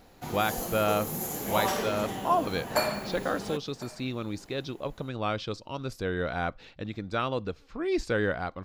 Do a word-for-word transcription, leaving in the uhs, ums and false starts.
black stuff, white stuff, all of it. Check our socials to see when we schedule upcoming live shows on the Stereo app, and you can download the free Stereo app on